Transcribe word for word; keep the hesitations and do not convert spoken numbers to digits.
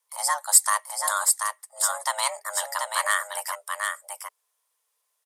tres al costat, tres al costat, juntament amb el campanar, amb el campanar de ca...